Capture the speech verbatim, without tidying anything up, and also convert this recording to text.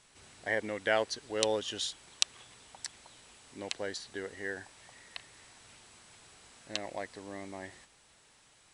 I have no doubts it will. It's just no place to do it here. I don't like to ruin my